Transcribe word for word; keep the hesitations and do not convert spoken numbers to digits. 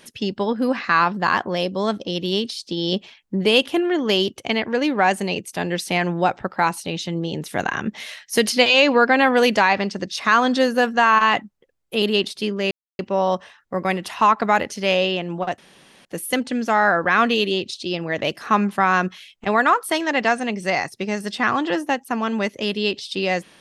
people who have that label of A D H D, they can relate, and it really resonates to understand what procrastination means for them. So today we're going to really dive into the challenges of that A D H D label. We're going to talk about it today and what the symptoms are around A D H D and where they come from. And we're not saying that it doesn't exist, because the challenges that someone with A D H D, as